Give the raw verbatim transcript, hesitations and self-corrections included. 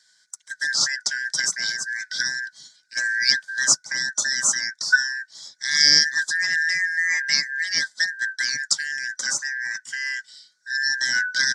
The center just has my gun. The reckless play plays in turn. I was running around, I really felt the damn turn, just like my car.